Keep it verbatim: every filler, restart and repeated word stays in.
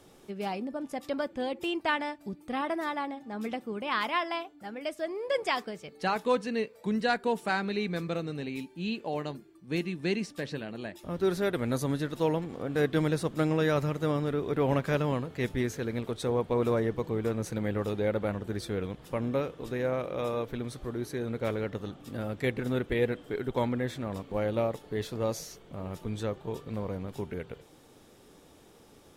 ഇന്നിപ്പം September thirteenth ആണ്, ഉത്രാട നാളാണ്. നമ്മളുടെ കൂടെ ആരാളേ? നമ്മളുടെ സ്വന്തം ചാക്കോച്ചൻ. ചാക്കോച്ചന് കുഞ്ചാക്കോ ഫാമിലി മെമ്പർ എന്ന നിലയിൽ ഈ ഓണം വെരി വെരി സ്പെഷ്യൽ ആണല്ലേ? തീർച്ചയായിട്ടും. എന്നെ സംബന്ധിച്ചിടത്തോളം എന്റെ ഏറ്റവും വലിയ സ്വപ്നങ്ങൾ യാഥാർത്ഥ്യമാകുന്ന ഒരു ഒരു ഓണക്കാലമാണ്. കെ പി എസ് സി അല്ലെങ്കിൽ കൊച്ചവ പൗലോ അയ്യപ്പ കോയിലോ എന്ന സിനിമയിലൂടെ ഉദയയുടെ ബാനർ തിരിച്ചു വരുന്നു. പണ്ട് ഉദയ ഫിലിംസ് പ്രൊഡ്യൂസ് ചെയ്ത കാലഘട്ടത്തിൽ കേട്ടിരുന്ന ഒരു പേര്, ഒരു കോമ്പിനേഷനാണ് വയലാർ, യേശുദാസ്, കുഞ്ചാക്കോ എന്ന് പറയുന്ന കൂട്ടുകെട്ട്.